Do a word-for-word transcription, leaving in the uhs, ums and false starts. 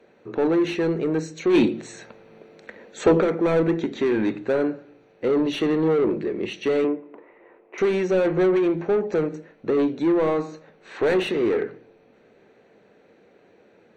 Pollution in the streets. Sokaklardaki kirlilikten endişeleniyorum demiş Jane. Trees are very important. They give us fresh air.